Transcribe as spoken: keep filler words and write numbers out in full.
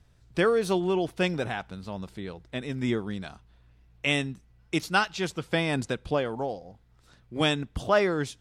there is a little thing that happens on the field and in the arena. And it's not just the fans that play a role. When players